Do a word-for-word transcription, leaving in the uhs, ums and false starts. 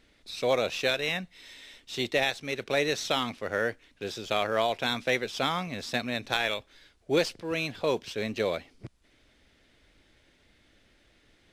sort of shut in. She asked me to play this song for her. This is her all-time favorite song, and it's simply entitled Whispering Hope, so enjoy.